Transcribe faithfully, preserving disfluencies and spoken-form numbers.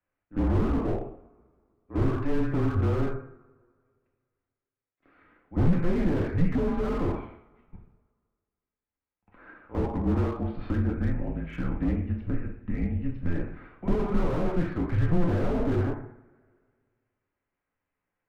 Thursday, Thursday. When you say that, he goes out. Oh, we're not supposed to say that name on this show. Danny gets mad. Danny gets mad. Well, no, I don't think so, because you're going to Alabama.